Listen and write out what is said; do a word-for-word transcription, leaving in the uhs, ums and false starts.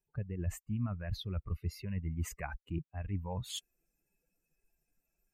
della stima verso la professione degli scacchi arrivò